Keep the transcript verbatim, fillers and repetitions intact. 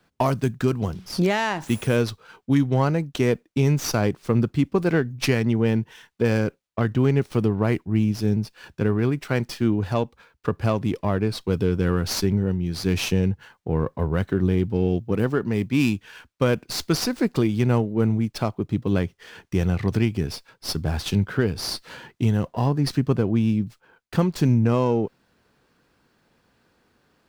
are the good ones. Yes. Because we want to get insight from the people that are genuine, that are doing it for the right reasons, that are really trying to help propel the artist, whether they're a singer, a musician, or a record label, whatever it may be. But specifically, you know, when we talk with people like Diana Rodriguez, Sebastian Chris, you know, all these people that we've come to know